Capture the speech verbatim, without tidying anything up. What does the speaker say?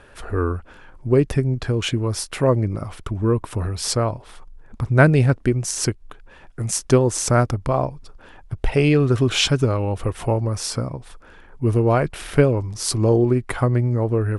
her, waiting till she was strong enough to work for herself. But Nanny had been sick, and still sat about, a pale little shadow of her former self, with a white film slowly coming over her